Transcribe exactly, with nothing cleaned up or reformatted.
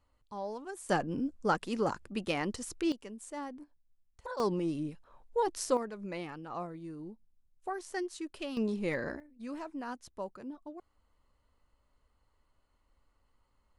All of a sudden, Lucky Luck began to speak and said, "Tell me, what sort of man are you? For since you came here, you have not spoken a word."